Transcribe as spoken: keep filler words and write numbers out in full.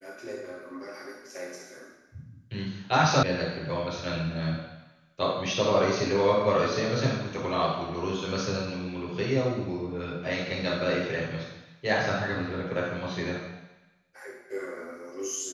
هتلاقي بقى جنبها الحاجات بتاعتها، فاهم. مم. احسن لك اللي هو مثلا، طب مش طبق رئيسي اللي هو وجبه رئيسيه مثلا ممكن تاكلها على طول، رز مثلا وملوخيه وايا كان جنبها ايه، فراخ مثلا. ايه احسن حاجه بالنسبه لك في الاكل المصري ده؟ بحب آه، رز